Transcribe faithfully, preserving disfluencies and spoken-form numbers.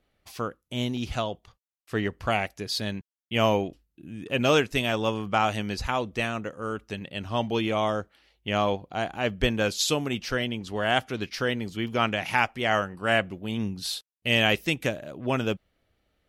for any help for your practice. And, you know, another thing I love about him is how down to earth and, and humble you are. You know, I, I've been to so many trainings where after the trainings, we've gone to happy hour and grabbed wings. And I think uh, one of the